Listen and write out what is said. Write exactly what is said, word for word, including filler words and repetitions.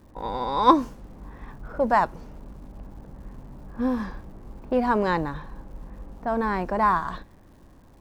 อ๋อคือแบบที่ทำงานนะเจ้านายก็ด่า